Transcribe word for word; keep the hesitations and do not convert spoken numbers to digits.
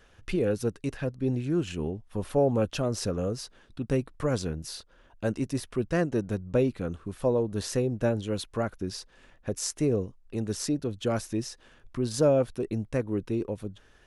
appears that it had been usual for former chancellors to take presents, and it is pretended that Bacon, who followed the same dangerous practice, had still, in the seat of justice, preserved the integrity of a